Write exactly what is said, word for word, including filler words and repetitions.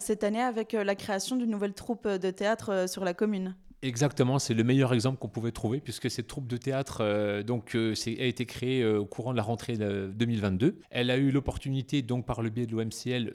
cette année avec la création d'une nouvelle troupe de théâtre sur la commune. Exactement, c'est le meilleur exemple qu'on pouvait trouver puisque cette troupe de théâtre euh, donc, euh, c'est, a été créée euh, au courant de la rentrée de deux mille vingt-deux. Elle a eu l'opportunité, donc par le biais de l'O M C L,